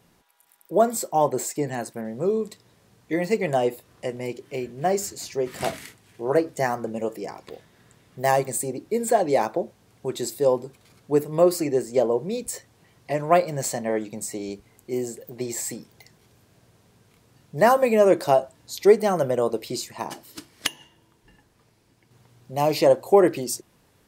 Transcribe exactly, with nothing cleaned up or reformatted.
Once all the skin has been removed, you're going to take your knife and make a nice straight cut right down the middle of the apple. Now you can see the inside of the apple, which is filled with mostly this yellow meat, and right in the center you can see is the seed. Now make another cut straight down the middle of the piece you have. Now you should have quarter pieces.